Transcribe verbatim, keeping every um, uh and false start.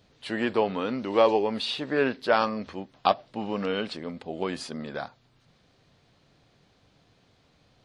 주기도문 누가복음 십일 장 앞부분을 지금 보고 있습니다.